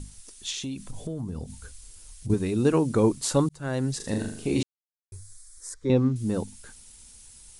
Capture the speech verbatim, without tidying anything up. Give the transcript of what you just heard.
sheep whole milk, with a little goat sometimes and occasionally skim milk.